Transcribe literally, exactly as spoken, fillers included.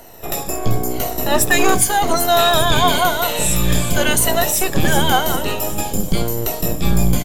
остается в нас раз и навсегда.